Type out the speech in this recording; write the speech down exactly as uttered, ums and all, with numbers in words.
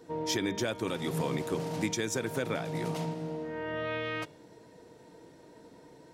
Sceneggiato radiofonico di Cesare Ferrario.